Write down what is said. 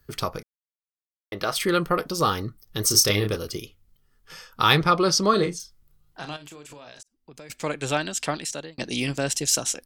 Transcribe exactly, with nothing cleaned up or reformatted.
topics: industrial and product design and sustainability. I'm Pablo Samoiles. And I'm George Wyatt. We're both product designers currently studying at the University of Sussex.